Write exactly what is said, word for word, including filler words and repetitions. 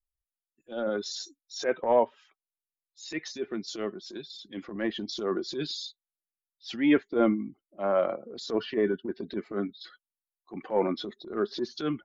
uh, set off six different services, information services, three of them uh, associated with the different components of the Earth system,